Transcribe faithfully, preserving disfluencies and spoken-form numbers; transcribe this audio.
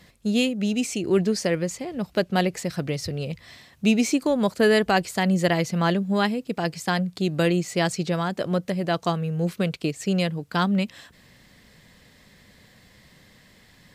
ये BBC Urdu service है। नुखबत मलिक से खबरें सुनिए। बीबीसी को मुख्तदर पाकिस्तानी ज़राए से मालूम हुआ है कि पाकिस्तान की बड़ी सियासी जमात मुत्तहिदा कौमी मूवमेंट के सीनियर हुक्काम ने